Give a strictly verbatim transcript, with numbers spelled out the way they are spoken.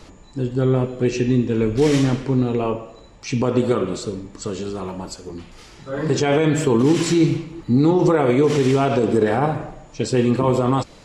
Deci de la președintele Voinea până la și bodyguard-ul să s-a așezat la masă cu mine. Deci avem soluții, nu vreau, e o perioadă grea și asta e din cauza noastră.